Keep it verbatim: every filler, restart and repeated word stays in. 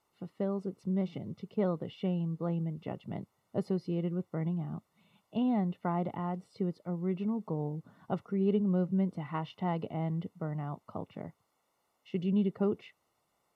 fulfills its mission to kill the shame, blame, and judgment associated with burning out, and Fried adds to its original goal of creating a movement to hashtag end burnout culture. Should you need a coach,